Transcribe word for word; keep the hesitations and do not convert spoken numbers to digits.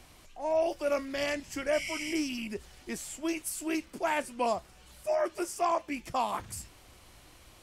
All that a man should ever need is sweet, sweet plasma for the zombie cocks.